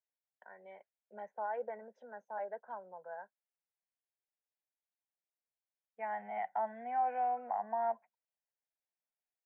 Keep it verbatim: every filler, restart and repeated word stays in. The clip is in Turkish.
Yani mesai benim için mesaide kalmalı. Yani anlıyorum ama